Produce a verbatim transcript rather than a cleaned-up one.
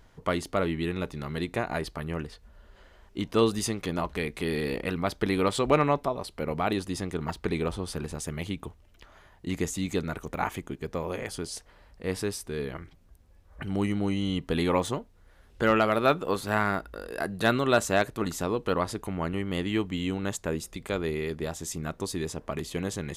país para vivir en Latinoamérica a españoles. Y todos dicen que no, que, que el más peligroso, bueno, no todos, pero varios dicen que el más peligroso se les hace México. Y que sí, que el narcotráfico y que todo eso es, es este muy, muy peligroso. Pero la verdad, o sea, ya no las he actualizado, pero hace como año y medio vi una estadística de, de asesinatos y desapariciones en